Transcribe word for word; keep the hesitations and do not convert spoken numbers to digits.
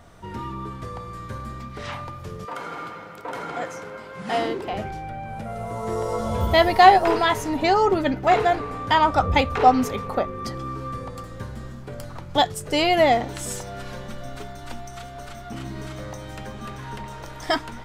That's okay. There we go, all nice and healed with an equipment, and I've got paper bombs equipped. Let's do this.